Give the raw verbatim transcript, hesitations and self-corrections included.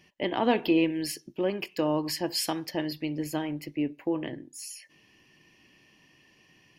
In other games, blink dogs have sometimes been designed to be opponents.